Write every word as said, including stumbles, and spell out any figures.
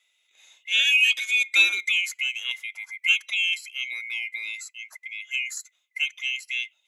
Podcast, podcast, podcast, podcast, podcast, podcast,